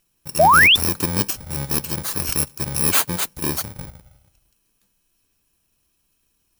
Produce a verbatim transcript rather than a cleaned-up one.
Jeder teilte mit und wird den Vorschlag dem Ausschuss prüfen.